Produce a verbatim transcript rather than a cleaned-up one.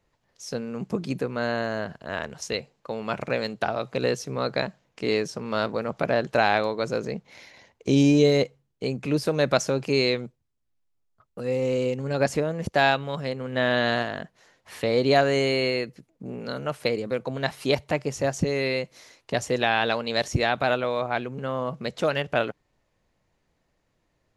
Son un poquito más, ah, no sé, como más reventados que le decimos acá, que son más buenos para el trago, cosas así. Y eh, incluso me pasó que eh, en una ocasión estábamos en una feria de, no, no feria, pero como una fiesta que se hace, que hace la, la universidad para los alumnos mechones, para los